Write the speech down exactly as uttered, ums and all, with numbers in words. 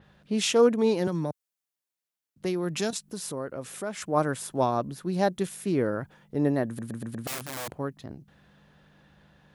He showed me in a moment. They were just the sort of freshwater swabs we had to fear in an adv- important.